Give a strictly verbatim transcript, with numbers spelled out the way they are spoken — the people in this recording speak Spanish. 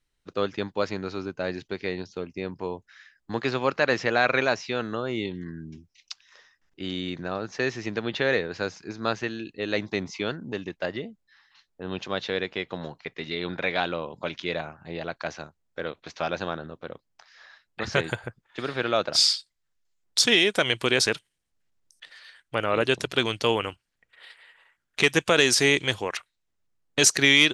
todo el tiempo haciendo esos detalles pequeños, todo el tiempo. Como que eso fortalece la relación, ¿no? Y, mm, y no sé, se siente muy chévere. O sea, es, es más el, el- la intención del detalle. Es mucho más chévere que como que te llegue un regalo cualquiera ahí a la casa. Pero pues toda la semana, ¿no? Pero no sé, yo prefiero la otra. S- Sí, también podría ser. Bueno, ahora yo te Epa. pregunto uno. ¿Qué te parece mejor? ¿Escribir